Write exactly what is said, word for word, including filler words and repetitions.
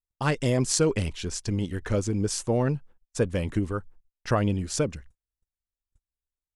"I am so anxious to meet your cousin, Miss Thorne," said Vancouver, trying a new subject.